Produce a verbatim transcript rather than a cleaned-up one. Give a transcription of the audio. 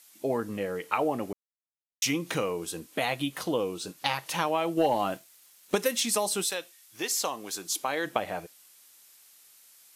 ordinary. I want to wear Jinkos and baggy clothes and act how I want. But then she's also said this song was inspired by having